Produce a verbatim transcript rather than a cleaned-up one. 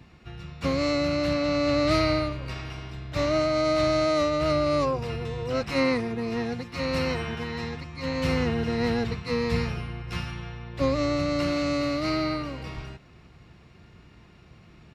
Oh, oh, again and again and again and again. Oh.